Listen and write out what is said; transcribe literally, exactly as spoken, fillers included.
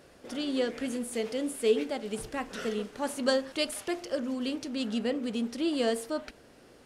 three-year prison sentence, saying that it is practically impossible to expect a ruling to be given within three years for